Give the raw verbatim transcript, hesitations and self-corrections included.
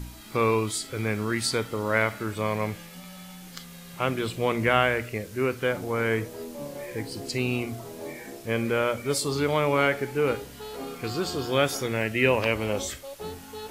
posts and then reset the rafters on them. I'm just one guy, I can't do it that way. It takes a team, and uh, this was the only way I could do it, because this is less than ideal, having us